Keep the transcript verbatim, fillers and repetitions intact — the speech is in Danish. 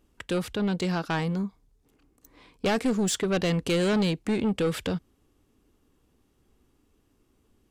dufter, når det har regnet. Jeg kan huske, hvordan gaderne i byen dufter.